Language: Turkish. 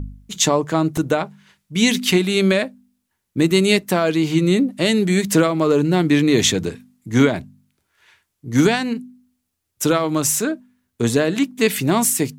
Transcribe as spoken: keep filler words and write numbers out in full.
çalkantıda bir kelime medeniyet tarihinin en büyük travmalarından birini yaşadı. Güven. Güven travması özellikle finans sektörü